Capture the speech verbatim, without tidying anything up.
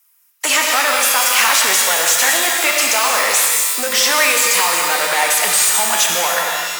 They had butter with soft cashmere sweaters starting at fifty dollars, luxurious Italian leather bags, and so much more.